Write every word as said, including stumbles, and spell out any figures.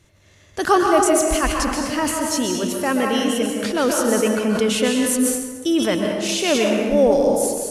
The complex is packed to capacity with families in close living conditions, even sharing walls.